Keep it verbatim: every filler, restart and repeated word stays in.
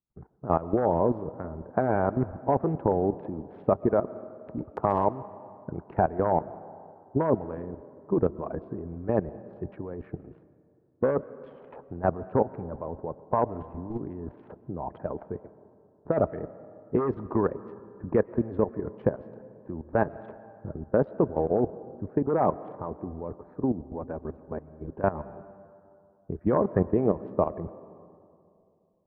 I was, and am, often told to suck it up, keep calm, and carry on. Normally, good advice in many situations. But never talking about what bothers you is not healthy. Therapy is great to get things off your chest, to vent, and best of all, to figure out how to work through whatever's weighing you down. If you're thinking of starting